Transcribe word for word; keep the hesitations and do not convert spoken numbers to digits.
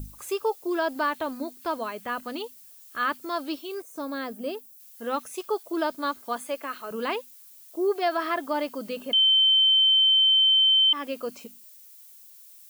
रक्सीको कुलतबाट मुक्त भए तापनि आत्मविहीन समाजले रक्सीको कुलतमा फँसेकाहरूलाई कुव्यवहार गरेको देखेर लागेको थियो।